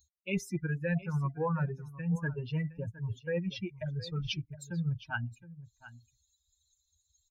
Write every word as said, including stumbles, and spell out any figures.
Essi presentano una buona resistenza agli agenti atmosferici e alle sollecitazioni meccaniche.